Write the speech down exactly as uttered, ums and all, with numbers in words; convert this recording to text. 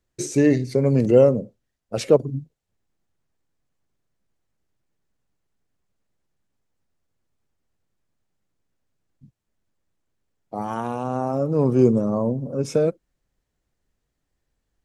Sim, se eu não me engano. Acho que é o- Ah, não vi, não. Esse é...